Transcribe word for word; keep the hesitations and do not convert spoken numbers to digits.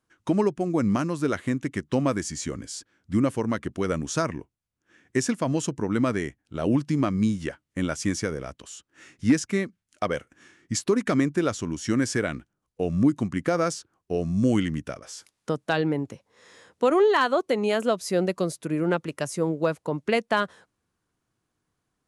¿Cómo lo pongo en manos de la gente que toma decisiones, de una forma que puedan usarlo? Es el famoso problema de la última milla en la ciencia de datos. Y es que, a ver, históricamente las soluciones eran o muy complicadas o muy limitadas. Totalmente. Por un lado, tenías la opción de construir una aplicación web completa